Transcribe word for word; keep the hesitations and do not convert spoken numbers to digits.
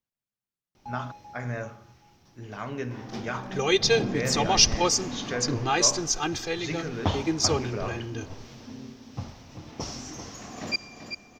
Nach einer langen Leute mit Sommersprossen sind meistens anfälliger gegen Sonnenbrände.